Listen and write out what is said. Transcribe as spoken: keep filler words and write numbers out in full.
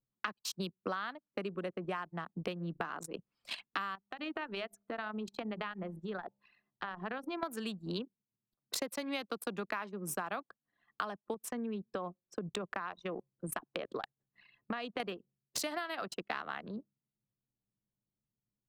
akční plán, který budete dělat na denní bázi. A tady je ta věc, která vám ještě nedá nezdílet. A hrozně moc lidí přeceňuje to, co dokážou za rok, ale podceňují to, co dokážou za pět let. Mají tedy přehnané očekávání,